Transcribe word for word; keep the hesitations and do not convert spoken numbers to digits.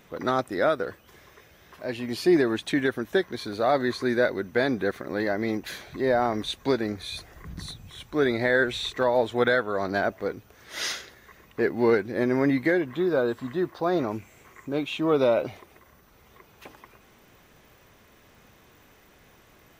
but not the other. As you can see, there was two different thicknesses. Obviously that would bend differently. I mean, yeah, I'm splitting splitting hairs, straws, whatever on that, but it would. And when you go to do that, if you do plane them, make sure that